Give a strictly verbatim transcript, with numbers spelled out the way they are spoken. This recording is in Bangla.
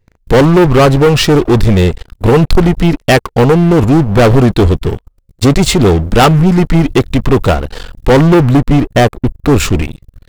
পল্লব রাজবংশের অধীনে গ্রন্থলিপির এক অনন্য রূপ ব্যবহৃত হতো, যেটি ছিল ব্রাহ্মী লিপির একটি প্রকার, পল্লব লিপির এক উত্তরসূরি।